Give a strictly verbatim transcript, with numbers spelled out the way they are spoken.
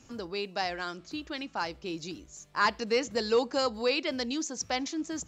the weight by around three hundred twenty-five kilograms. Add to this the low curb weight and the new suspension system